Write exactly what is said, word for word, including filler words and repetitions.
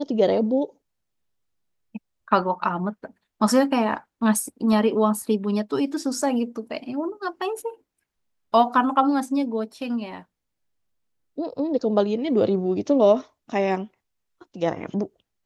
tiga ribu. Kagok amat. Maksudnya kayak ngasih nyari uang seribunya tuh itu susah gitu kayak. Ya lu ngapain sih? Oh, karena kamu ngasihnya goceng ya. Mm-mm, dikembaliinnya dua ribu gitu loh. Kayak tiga ribu.